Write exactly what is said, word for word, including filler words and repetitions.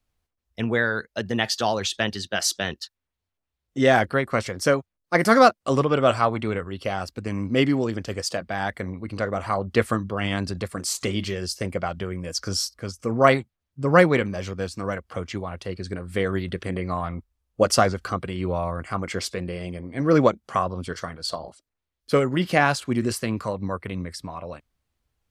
and where the next dollar spent is best spent? Yeah, great question. So I can talk about a little bit about how we do it at Recast, but then maybe we'll even take a step back and we can talk about how different brands at different stages think about doing this, because because the right the right way to measure this and the right approach you want to take is going to vary depending on what size of company you are and how much you're spending and, and really what problems you're trying to solve. So at Recast, we do this thing called marketing mix modeling.